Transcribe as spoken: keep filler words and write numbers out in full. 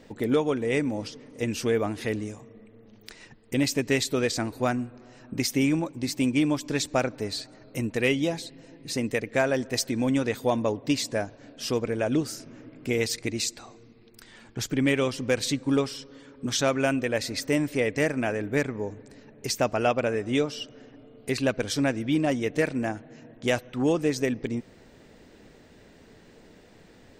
o que luego leemos en su Evangelio. En este texto de San Juan distinguimos, distinguimos tres partes. Entre ellas se intercala el testimonio de Juan Bautista sobre la luz que es Cristo. Los primeros versículos nos hablan de la existencia eterna del Verbo. Esta palabra de Dios es la persona divina y eterna que actuó desde el principio